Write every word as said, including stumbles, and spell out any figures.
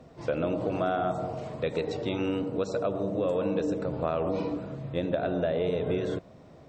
sannan kuma daga cikin wasu abubuwa wanda suka faru yanda Allah ya yabe su